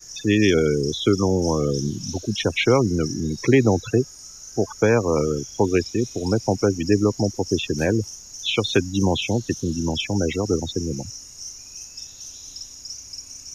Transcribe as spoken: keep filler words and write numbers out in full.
c'est, euh, selon euh, beaucoup de chercheurs, une, une clé d'entrée pour faire euh, progresser, pour mettre en place du développement professionnel sur cette dimension qui est une dimension majeure de l'enseignement.